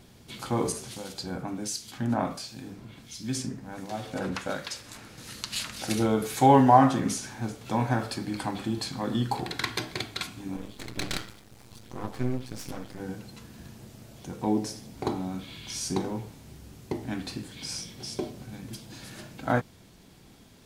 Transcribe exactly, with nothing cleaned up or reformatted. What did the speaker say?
closed, but uh, on this printout it's missing. I like that effect. So the four margins has, don't have to be complete or equal. You know, broken, just like uh, the old uh, seal, antique. I